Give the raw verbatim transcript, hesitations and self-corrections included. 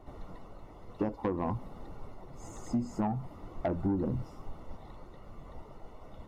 quatre-vingts, six cents à Doullens